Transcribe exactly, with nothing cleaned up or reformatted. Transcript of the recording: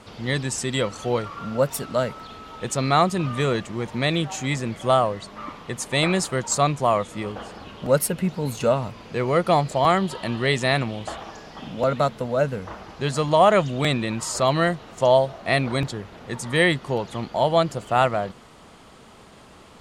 near the city of Khoi. What's it like? It's a mountain village with many trees and flowers. It's famous for its sunflower fields. What's the people's job? They work on farms and raise animals. What about the weather? There's a lot of wind in summer, fall, and winter. It's very cold from Alban to Farvad.